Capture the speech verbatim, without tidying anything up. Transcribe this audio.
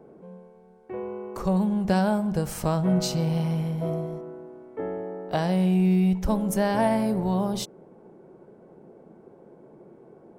空荡的房间，爱与痛在我心。